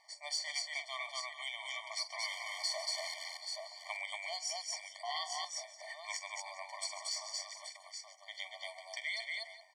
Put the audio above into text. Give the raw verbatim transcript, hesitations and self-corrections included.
В смысле, которые были уже построены. Коммуникации, коммуникации. Нужно было нам просто каким-нибудь интерьер.